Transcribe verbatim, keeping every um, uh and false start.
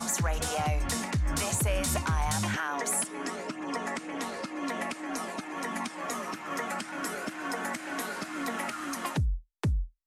House Radio. This is I Am House.